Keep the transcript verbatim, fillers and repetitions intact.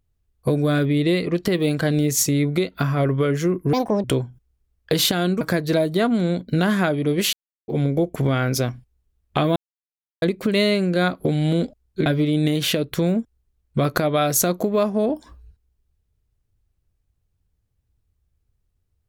orwabaire rutebekanisiibwe aha rubaju rw'enguuto. Eshanduka akagiraryamu n'aha biro bishatu omu gw'okubanza. Abantu barikurenga omu abiri n'eshatu bakabaasa kubaho